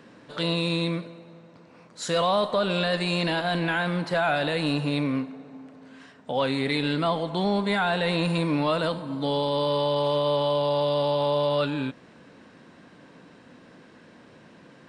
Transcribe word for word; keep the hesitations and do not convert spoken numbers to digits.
صراط الذين أنعمت عليهم غير المغضوب عليهم ولا الضالين.